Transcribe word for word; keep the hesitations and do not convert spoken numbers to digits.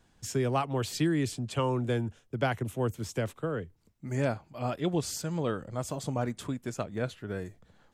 a lot more serious in tone than the back and forth with Steph Curry. Yeah, uh, it was similar. And I saw somebody tweet this out yesterday